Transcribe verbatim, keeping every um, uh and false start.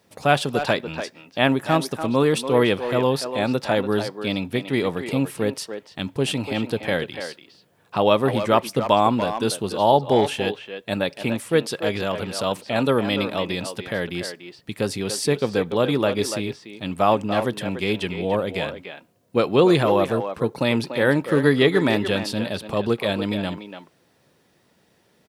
Clash of the Titans, and recounts the familiar story of Helos and the Tyburs gaining victory over King Fritz and pushing him to Paradis. However, he drops the bomb that this was all bullshit and that King Fritz exiled himself and the remaining Eldians to Paradis because he was sick of their bloody legacy and vowed never to engage in war again. Wet Willie, however, proclaims Eren Kruger Jaegerman Jensen as public enemy number